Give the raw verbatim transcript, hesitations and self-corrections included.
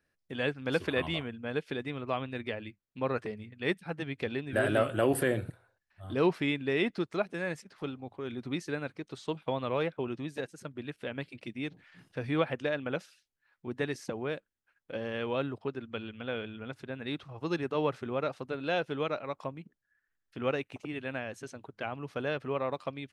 الملف سبحان القديم الله. الملف القديم اللي ضاع مني رجع لي مره تاني. لقيت حد بيكلمني لا، بيقول لو لي لو فين؟ اه. لو فين. لقيته، طلعت ان انا نسيته في المك... الاتوبيس اللي انا ركبته الصبح وانا رايح، والاتوبيس ده اساسا بيلف في اماكن كتير. ففي واحد لقى الملف واداه للسواق، آه وقال له خد الب- المل- الملف اللي انا لقيته. ففضل يدور في الورق، فضل لا في الورق رقمي، في الورق الكتير اللي انا اساسا كنت عامله، فلا في الورق رقمي.